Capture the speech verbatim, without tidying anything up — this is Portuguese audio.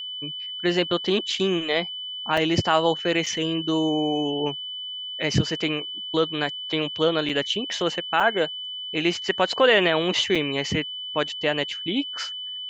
Por exemplo, eu tenho TIM, né? Aí ele estava oferecendo, é, se você tem um plano, na- tem um plano ali da TIM, que se você paga, ele, você pode escolher, né? Um streaming. Aí você pode ter a Netflix,